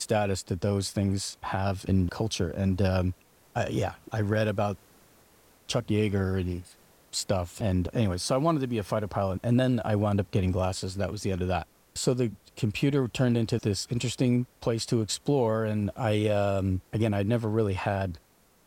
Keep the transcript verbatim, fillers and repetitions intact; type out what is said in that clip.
status that those things have in culture. And um, I, yeah, I read about Chuck Yeager and stuff. And anyway, so I wanted to be a fighter pilot. And then I wound up getting glasses. That was the end of that. So the computer turned into this interesting place to explore. And I, um, again, I'd never really had